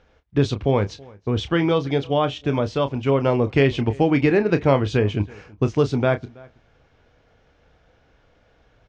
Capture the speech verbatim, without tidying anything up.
disappoints. It was Spring Mills against Washington, myself and Jordan on location. Before we get into the conversation, let's listen back to